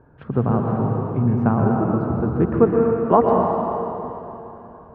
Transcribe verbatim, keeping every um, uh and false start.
von der Welt von ihnen selber, also der entwickelt Plattform.